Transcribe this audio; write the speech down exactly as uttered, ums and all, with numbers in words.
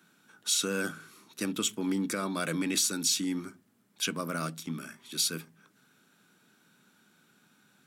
se těmto vzpomínkám a reminiscencím třeba vrátíme, že se